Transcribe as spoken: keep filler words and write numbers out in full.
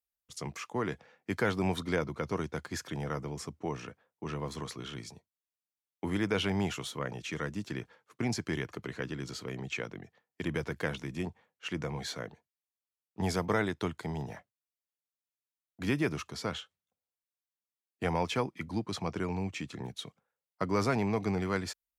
в школе и каждому взгляду, который так искренне радовался позже, уже во взрослой жизни. Увели даже Мишу с Ваней, чьи родители в принципе редко приходили за своими чадами, и ребята каждый день шли домой сами. Не забрали только меня. «Где дедушка, Саш?» Я молчал и глупо смотрел на учительницу, а глаза немного наливались